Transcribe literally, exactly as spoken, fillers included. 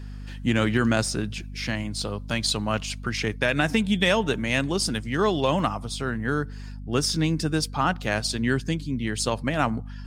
you know, your message, Shane. So thanks so much. Appreciate that. And I think you nailed it, man. Listen, if you're a loan officer and you're listening to this podcast and you're thinking to yourself, man, I'm,